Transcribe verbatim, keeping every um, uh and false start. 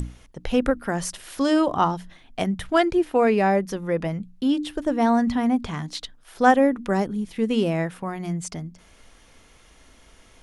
The paper crust flew off, and twenty-four yards of ribbon, each with a valentine attached, fluttered brightly through the air for an instant.